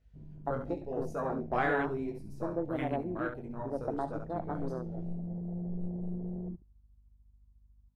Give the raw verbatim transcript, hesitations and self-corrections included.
Are people selling buyer leads and selling branding, marketing, all this other stuff to you guys?